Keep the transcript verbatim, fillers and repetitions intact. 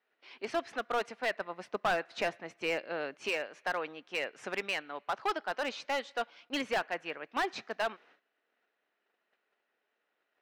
И, собственно, против этого выступают, в частности, те сторонники современного подхода, которые считают, что нельзя кодировать мальчика, да,